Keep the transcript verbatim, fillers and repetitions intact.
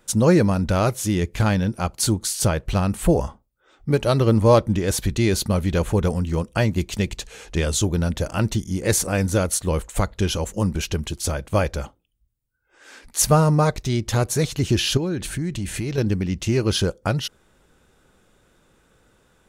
Das neue Mandat sehe keinen Abzugszeitplan vor. Mit anderen Worten, die S P D ist mal wieder vor der Union eingeknickt. Der sogenannte Anti-I S-Einsatz läuft faktisch auf unbestimmte Zeit weiter. Zwar mag die tatsächliche Schuld für die fehlende militärische Anstrengung